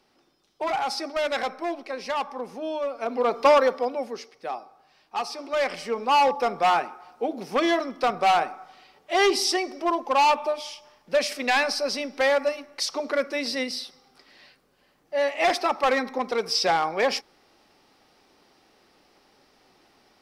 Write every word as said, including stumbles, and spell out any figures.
Ora, a Assembleia da República já aprovou a moratória para o novo hospital. A Assembleia Regional também. O Governo também. Eis cinco burocratas das finanças impedem que se concretize isso. Esta aparente contradição, este